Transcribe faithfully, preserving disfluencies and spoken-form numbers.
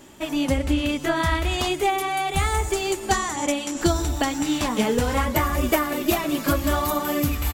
Hai divertito a ridere, a ti fare in compagnia. E allora dai, dai, vieni con noi.